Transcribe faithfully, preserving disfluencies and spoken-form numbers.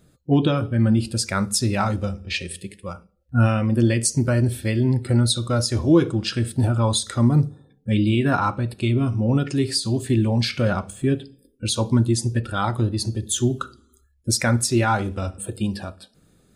oder wenn man nicht das ganze Jahr über beschäftigt war. Ähm, in den letzten beiden Fällen können sogar sehr hohe Gutschriften herauskommen, weil jeder Arbeitgeber monatlich so viel Lohnsteuer abführt, als ob man diesen Betrag oder diesen Bezug das ganze Jahr über verdient hat.